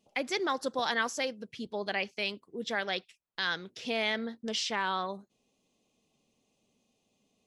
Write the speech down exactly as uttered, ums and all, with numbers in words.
I did multiple, and I'll say the people that I think, which are like um, Kim, Michelle,